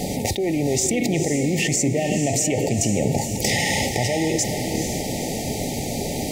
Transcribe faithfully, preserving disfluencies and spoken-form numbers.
в той или иной степени проявивший себя на всех континентах. Пожалуй,